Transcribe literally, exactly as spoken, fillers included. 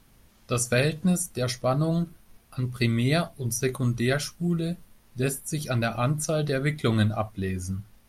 Das Verhältnis der Spannung an Primär- und Sekundärspule lässt sich an der Anzahl der Wicklungen ablesen.